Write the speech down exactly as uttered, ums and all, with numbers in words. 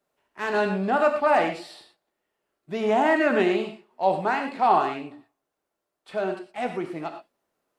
and another place, the enemy of mankind turned everything up,